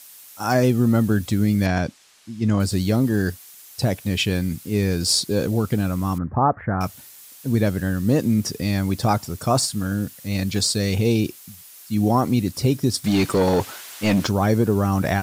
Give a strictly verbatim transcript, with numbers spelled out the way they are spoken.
I remember doing that, you know, as a younger technician, is uh, working at a mom and pop shop. We'd have an intermittent and we talk to the customer and just say, hey, do you want me to take this vehicle and drive it around